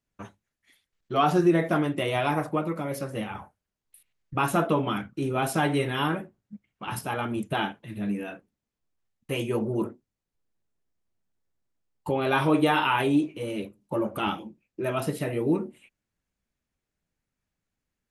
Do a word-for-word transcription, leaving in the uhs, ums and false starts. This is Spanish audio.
Lo haces directamente ahí, agarras cuatro cabezas de ajo. Vas a tomar y vas a llenar hasta la mitad, en realidad, de yogur. Con el ajo ya ahí eh, colocado. Le vas a echar yogur.